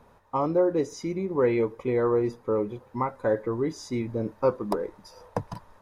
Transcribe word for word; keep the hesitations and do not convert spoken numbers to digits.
Under the City Rail ClearRace project, MacArthur received an upgrade.